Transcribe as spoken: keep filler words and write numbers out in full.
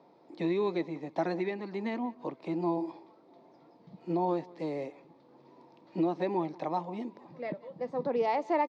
Yo digo que si se está recibiendo el dinero, ¿por qué no, no, este, no hacemos el trabajo bien? Claro, las autoridades será